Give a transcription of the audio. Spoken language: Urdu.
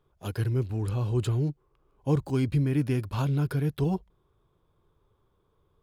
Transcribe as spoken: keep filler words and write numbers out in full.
اگر میں بوڑھا ہو جاؤں اور کوئی بھی میری دیکھ بھال نہ کرے تو؟